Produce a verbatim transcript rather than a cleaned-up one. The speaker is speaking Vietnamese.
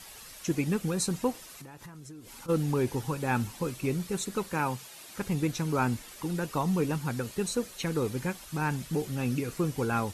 Chủ tịch nước Nguyễn Xuân Phúc đã tham dự hơn mười cuộc hội đàm, hội kiến, tiếp xúc cấp cao. Các thành viên trong đoàn cũng đã có mười lăm hoạt động tiếp xúc, trao đổi với các ban, bộ ngành địa phương của Lào.